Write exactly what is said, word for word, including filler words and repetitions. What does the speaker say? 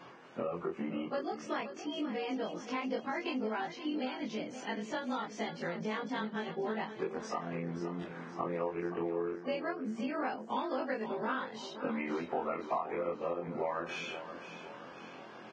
Hello, graffiti. What looks like teen vandals tagged a parking garage he manages at the Sunlock Center in downtown Punta Gorda. Different signs on the elevator door. They wrote zero all over the garage. Immediately pulled out his pocket a large